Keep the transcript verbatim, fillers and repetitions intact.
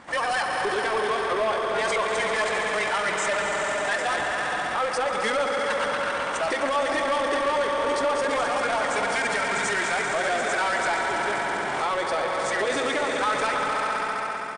Phil, how are you? Good to go, everyone. All right. How's it? two thousand three R X seven. That's done. R X eight, Cuba. Keep rolling, keep rolling, keep rolling. It looks nice anyway. It's an R X seven to the jump. It's a Series eight. Okay. It's an R X eight. R X eight. What is it, Luca? R X eight.